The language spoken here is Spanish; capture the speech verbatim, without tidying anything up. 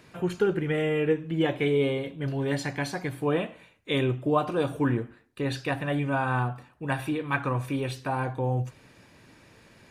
Justo el primer día que me mudé a esa casa, que fue el cuatro de julio, que es que hacen ahí una, una fie- macro fiesta con